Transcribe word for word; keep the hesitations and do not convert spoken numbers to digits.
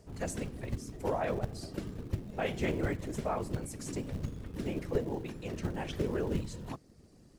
testing phase for iOS. By January two thousand sixteen, Inkling will be internationally released